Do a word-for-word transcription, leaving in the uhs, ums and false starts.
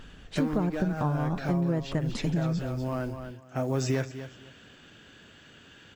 He brought them all and read them to him. Uh, was the F